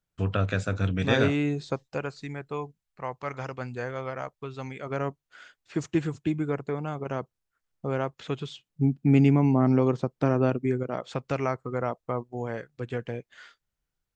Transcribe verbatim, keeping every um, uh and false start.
छोटा कैसा घर मिलेगा? भाई सत्तर अस्सी में तो प्रॉपर घर बन जाएगा। अगर आपको जमीन, अगर आप फिफ्टी फिफ्टी भी करते हो ना, अगर आप अगर आप सोचो, मिनिमम मान लो, अगर सत्तर हजार भी, अगर आप सत्तर लाख अगर आपका वो है, बजट है,